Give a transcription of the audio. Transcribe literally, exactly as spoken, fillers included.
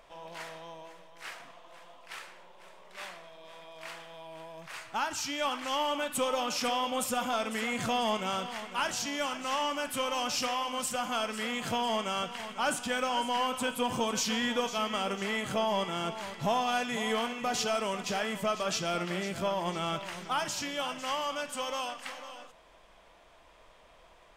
عرشیان نام تو را شام و سحر میخوانند، عرشیان نام تو را شام و سحر میخوانند، از کرامات تو خورشید و قمر میخوانند، ها علیون بشرون کیف بشر میخوانند. عرشیان نام تو را